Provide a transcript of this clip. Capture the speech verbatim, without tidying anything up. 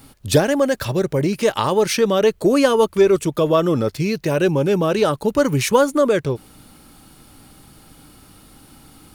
જ્યારે મને ખબર પડી કે આ વર્ષે મારે કોઈ આવકવેરો ચૂકવવાનો નથી, ત્યારે મને મારી આંખો પર વિશ્વાસ ન બેઠો.